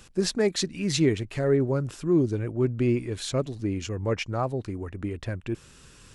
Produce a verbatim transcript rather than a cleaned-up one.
This makes it easier to carry one through than it would be if subtleties or much novelty were to be attempted.